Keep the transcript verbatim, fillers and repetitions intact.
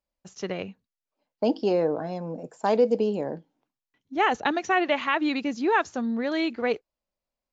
today. Thank you. I am excited to be here. Yes, I'm excited to have you because you have some really great